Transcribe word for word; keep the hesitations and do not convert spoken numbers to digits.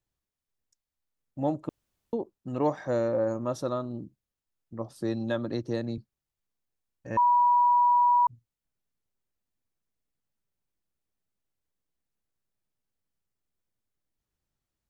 ممكن نروح آه، مثلا نروح فين، نعمل ايه تاني؟ آه،